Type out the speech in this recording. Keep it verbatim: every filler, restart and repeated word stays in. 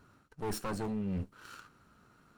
talvez fazer um,